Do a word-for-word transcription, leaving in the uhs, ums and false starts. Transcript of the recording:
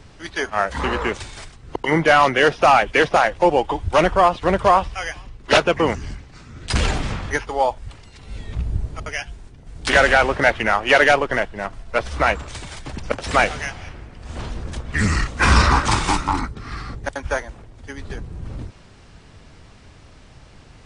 two v two. Alright, two v two. Boom down their side, their side. Kobo, go, run across, run across. Okay. Grab that boom. Against the wall. Okay. You got a guy looking at you now. You got a guy looking at you now. That's a snipe. That's a snipe. Okay. Ten seconds. two v two.